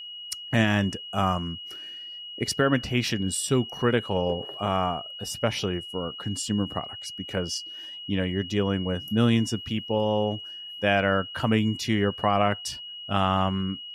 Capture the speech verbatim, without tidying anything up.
And um, experimentation is so critical, uh, especially for consumer products, because, you know, you're dealing with millions of people that are coming to your product um,